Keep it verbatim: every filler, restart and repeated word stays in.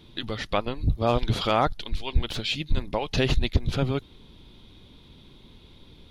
Überspannen waren gefragt und wurden mit verschiedenen Bautechniken verwirklicht.